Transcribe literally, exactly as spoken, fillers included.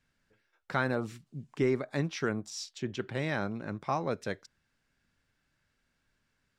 kind of gave entrance to Japan and politics.